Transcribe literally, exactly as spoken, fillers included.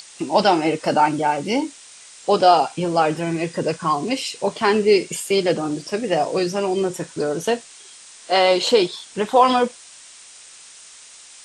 O da Amerika'dan geldi. O da yıllardır Amerika'da kalmış. O kendi isteğiyle döndü tabii de. O yüzden onunla takılıyoruz hep. Ee, şey, Reformer